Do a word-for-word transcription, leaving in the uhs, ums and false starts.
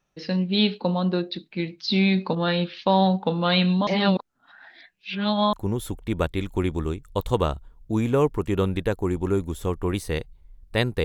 personnes vivent, comment d'autres cultures, comment ils font, comment ils mangent, genre, কোনো চুক্তি বাতিল কৰিবলৈ অথবা উইলৰ প্ৰতিদ্বন্দ্বিতা কৰিবলৈ গোচৰ তৰিছে, তেন্তে